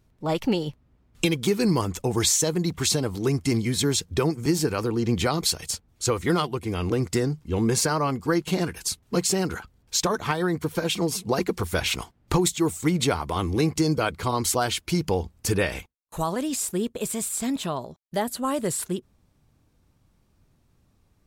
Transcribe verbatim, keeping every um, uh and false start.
like me. In a given month, over seventy percent of LinkedIn users don't visit other leading job sites. So if you're not looking on LinkedIn, you'll miss out on great candidates like Sandra. Start hiring professionals like a professional. Post your free job on linkedin dot com slash people today. Quality sleep is essential. That's why the Sleep